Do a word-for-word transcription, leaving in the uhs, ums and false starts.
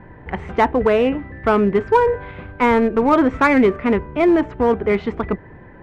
a step away from this one, and the world of the siren is kind of in this world, but there's just like a